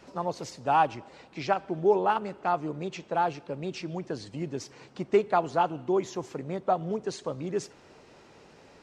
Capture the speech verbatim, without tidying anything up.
na nossa cidade, que já tomou lamentavelmente, tragicamente muitas vidas, que tem causado dor e sofrimento a muitas famílias.